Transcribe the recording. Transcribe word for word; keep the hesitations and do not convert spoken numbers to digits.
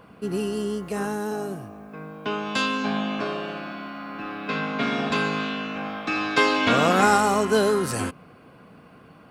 God. For all those